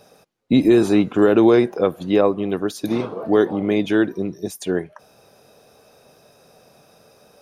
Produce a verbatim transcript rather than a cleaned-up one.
He is a graduate of Yale University, where he majored in history.